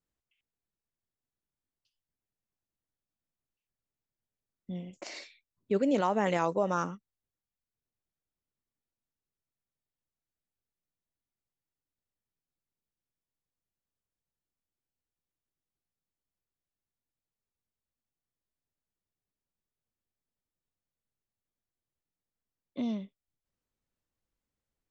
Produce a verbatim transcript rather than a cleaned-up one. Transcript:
嗯，有跟你老板聊过吗？嗯